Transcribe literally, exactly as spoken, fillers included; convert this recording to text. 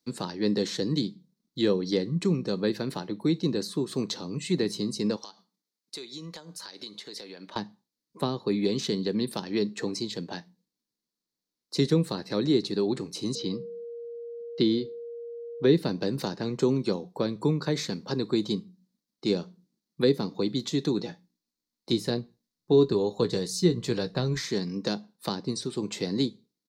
法院的审理有严重的违反法律规定的诉讼程序的情形的话，就应当裁定撤销原判，发回原审人民法院重新审判。其中法条列举的五种情形：第一，违反本法当中有关公开审判的规定；第二，违反回避制度的；第三，剥夺或者限制了当事人的法定诉讼权利；